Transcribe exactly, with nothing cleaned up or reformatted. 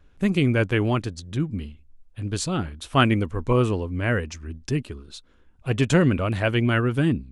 thinking that they wanted to dupe me, and besides, finding the proposal of marriage ridiculous, I determined on having my revenge.